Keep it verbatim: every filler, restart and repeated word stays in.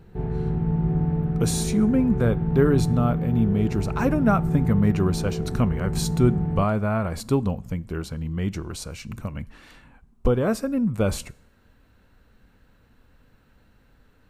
assuming that there is not any major, I do not think a major recession is coming. I've stood by that. I still don't think there's any major recession coming. But as an investor,